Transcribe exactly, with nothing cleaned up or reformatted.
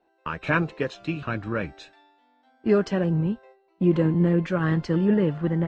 I can't get dehydrate. You're telling me? You don't know dry until you live with an